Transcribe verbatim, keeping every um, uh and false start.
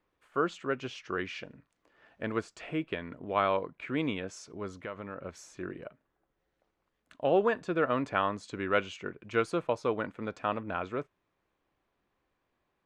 first registration and was taken while Quirinius was governor of Syria. All went to their own towns to be registered. Joseph also went from the town of Nazareth